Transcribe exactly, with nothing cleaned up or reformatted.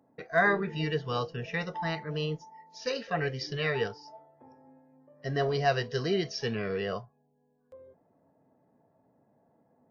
are reviewed as well to ensure the plant remains safe under these scenarios. And then we have a deleted scenario.